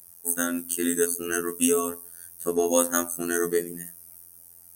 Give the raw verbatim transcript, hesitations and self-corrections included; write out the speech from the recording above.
گفتن کلید خونه رو بیار تا بابات هم خونه رو ببینه.